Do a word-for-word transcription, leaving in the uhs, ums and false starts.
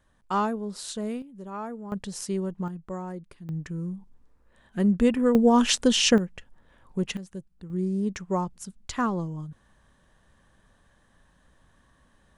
I will say that I want to see what my bride can do, and bid her wash the shirt which has the three drops of tallow on it.